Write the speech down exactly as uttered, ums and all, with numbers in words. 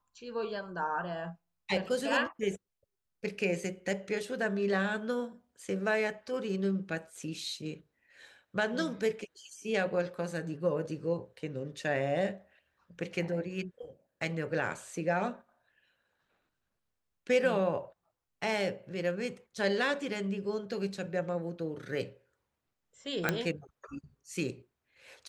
ci voglio andare. Ecco, secondo Perché? te, perché se ti è piaciuta Milano, se vai a Torino impazzisci, ma non Mm, perché ci sia qualcosa di gotico, che non c'è, perché ok. Torino è neoclassica, Mm, però è veramente, cioè là ti rendi conto che ci abbiamo avuto un re, sì? anche noi, sì.